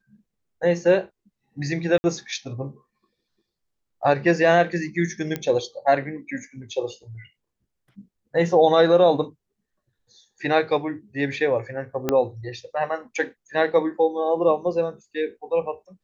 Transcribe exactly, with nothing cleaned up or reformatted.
Neyse bizimkileri de sıkıştırdım. Herkes yani herkes iki üç günlük çalıştı. Her gün iki üç günlük çalıştım. Neyse onayları aldım. Final kabul diye bir şey var. Final kabulü aldım. Geçtim. Hemen uçak final kabul formunu alır almaz hemen Türkiye'ye fotoğraf attım.